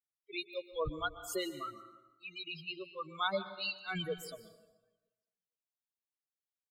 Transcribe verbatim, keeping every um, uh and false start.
escrito por Matt Selman y dirigido por Mike B. Anderson.